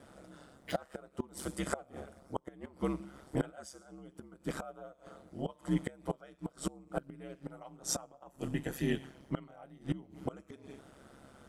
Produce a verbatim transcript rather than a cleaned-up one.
تاخرت تونس في اتخاذها، وكان يمكن من الاسهل انه يتم اتخاذها وقت اللي كانت وضعيه مخزون البلاد من العمله الصعبه افضل بكثير مما عليه اليوم، ولكن